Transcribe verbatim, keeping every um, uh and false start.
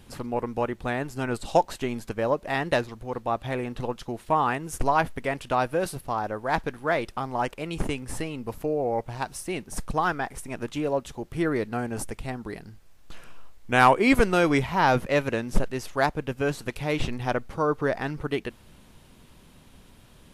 for modern body plans known as Hox genes developed, and, as reported by paleontological finds, life began to diversify at a rapid rate unlike anything seen before or perhaps since, climaxing at the geological period known as the Cambrian. Now, even though we have evidence that this rapid diversification had appropriate and predicted